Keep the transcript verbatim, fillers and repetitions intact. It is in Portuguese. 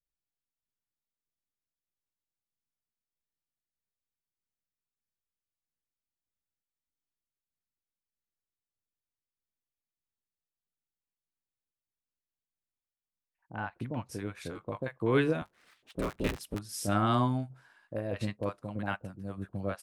Ah, que bom que você gostou. Qualquer coisa, estou aqui à disposição. Eh, a gente pode combinar também de conversar